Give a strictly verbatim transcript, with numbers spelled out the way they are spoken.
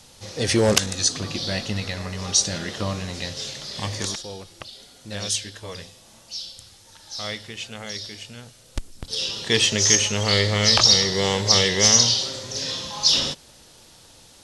If you want, then you just click it back in again when you want to start recording again. Okay, forward. Now it's recording. Hare Krishna, Hare Krishna, Krishna Krishna, Hare Hare, Hare Ram, Hare Ram.